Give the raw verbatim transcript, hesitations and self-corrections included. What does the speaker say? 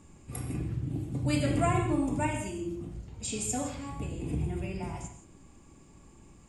With the bright moon rising, she's so happy and relaxed.